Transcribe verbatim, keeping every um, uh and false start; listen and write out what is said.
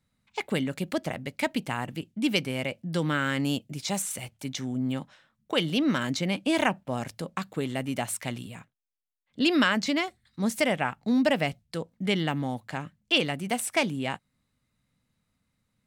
è quello che potrebbe capitarvi di vedere domani, diciassette giugno, quell'immagine in rapporto a quella didascalia. L'immagine mostrerà un brevetto della Moca e la didascalia